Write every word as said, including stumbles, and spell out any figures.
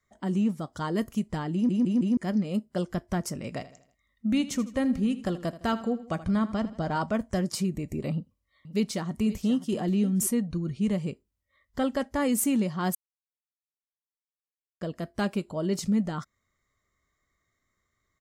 अली वकालत की तालीम करने कलकत्ता चले गए। बी छुट्टन भी कलकत्ता को पटना पर बराबर तरजीह देती रहीं। वे चाहती थीं कि अली उनसे दूर ही रहे। कलकत्ता इसी लिहाज कलकत्ता के कॉलेज में दाखिल